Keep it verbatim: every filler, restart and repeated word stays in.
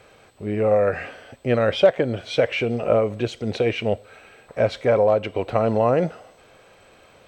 We are in our second section of dispensational eschatological timeline.